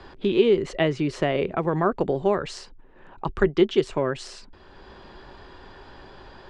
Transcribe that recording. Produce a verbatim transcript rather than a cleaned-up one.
He is, as you say, a remarkable horse, a prodigious horse.